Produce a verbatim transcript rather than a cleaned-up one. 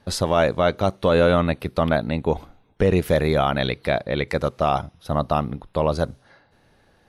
vai, vai katsoa jo jonnekin tuonne niin kuin periferiaan, eli, eli tota, sanotaan niin tuollaisen